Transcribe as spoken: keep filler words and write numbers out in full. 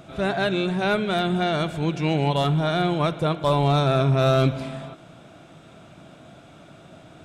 فألهمها فجورها وتقواها